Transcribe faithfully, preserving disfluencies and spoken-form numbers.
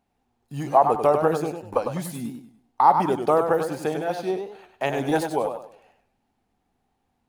You, I'm a third person, but you see, I'll be the third person saying that shit, and then guess what?